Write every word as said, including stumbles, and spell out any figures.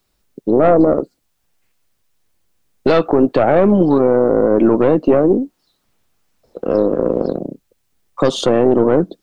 لا لا لا، كنت عام ولغات يعني، آه، خاصة يعني لغات.